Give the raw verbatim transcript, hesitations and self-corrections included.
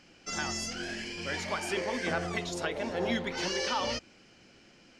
house, where it's quite simple. You have a picture taken and you can become